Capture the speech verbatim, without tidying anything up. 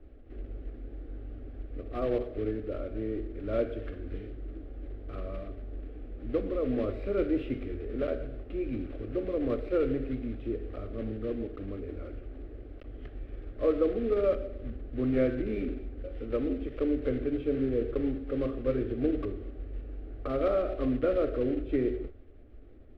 نقاوة قريدة عليه علاج كنده دومره مؤثره نشي کېدی علاج کېږي خو دومره مؤثره نه کېږي چې هغه موږ مکمل علاج او زموږ بنیادی زموږ چې کوم کنټنشن دی کوم کوم خبره چې موږ هغه همدغه کوو چې